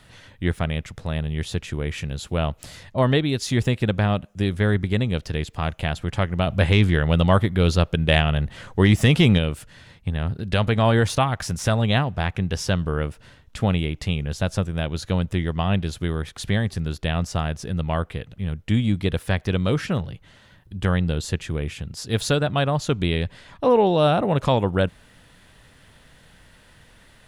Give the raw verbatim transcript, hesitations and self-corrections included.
your financial plan and your situation as well. Or maybe it's you're thinking about the very beginning of today's podcast. We're talking about behavior and when the market goes up and down. And were you thinking of, you know, dumping all your stocks and selling out back in December of twenty eighteen? Is that something that was going through your mind as we were experiencing those downsides in the market? You know, do you get affected emotionally during those situations? If so, that might also be a, a little, uh, I don't want to call it a red